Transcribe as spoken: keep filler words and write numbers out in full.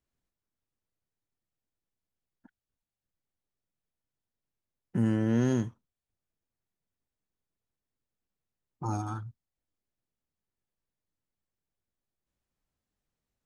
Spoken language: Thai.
อืมอ่า